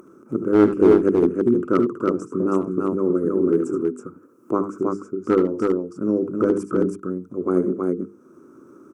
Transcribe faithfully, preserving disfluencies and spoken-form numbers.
Apparently it had been heaped up across the mouth of Norway always with boxes, barrels, barrels, an old bread spring, a wagon, wagon.